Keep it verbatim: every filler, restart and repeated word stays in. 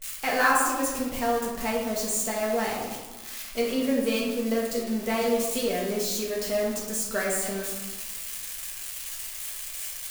At last he was compelled to pay her to stay away, and even then he lived in daily fear lest she return to disgrace him.